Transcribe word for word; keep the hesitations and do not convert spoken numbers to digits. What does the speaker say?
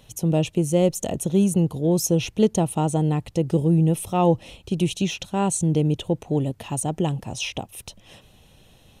Zum Beispiel selbst als riesengroße, splitterfasernackte, grüne Frau, die durch die Straßen der Metropole Casablancas stapft.